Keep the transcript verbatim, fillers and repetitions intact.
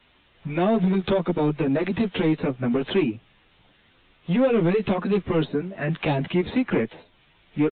Now we will talk about the negative traits of number three. You are a very talkative person and can't keep secrets. You're